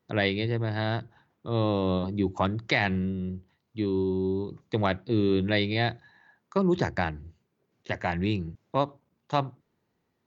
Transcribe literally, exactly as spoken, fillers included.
อะไรอย่างเงี้ยใช่ไหมฮะเอออยู่ขอนแก่นอยู่จังหวัดอื่นอะไรอย่างเงี้ยก็รู้จักกันจากการวิ่งเพราะถ้า